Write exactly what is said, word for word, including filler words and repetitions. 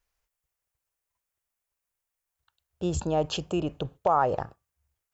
песня а четыре тупая